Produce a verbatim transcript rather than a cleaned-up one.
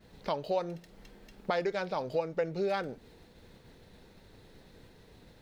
สองคนไปด้วยกันสองคนเป็นเพื่อน